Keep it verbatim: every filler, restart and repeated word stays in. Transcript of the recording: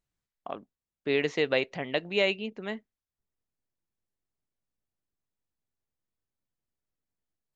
और पेड़ से भाई ठंडक भी आएगी तुम्हें।